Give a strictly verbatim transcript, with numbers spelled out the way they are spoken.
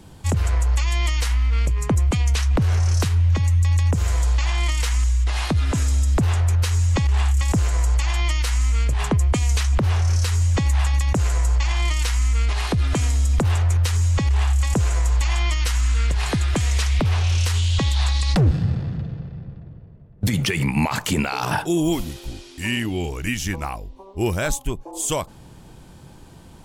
D J Máquina, o único e o original. O resto só